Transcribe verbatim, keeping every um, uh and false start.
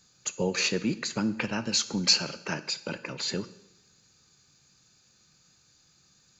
Els bolxevics van quedar desconcertats perquè el seu